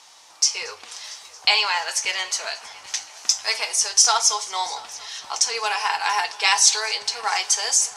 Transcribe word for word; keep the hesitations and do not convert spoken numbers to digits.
two. Anyway, let's get into it. Okay, so it starts off normal. I'll tell you what I had. I had gastroenteritis,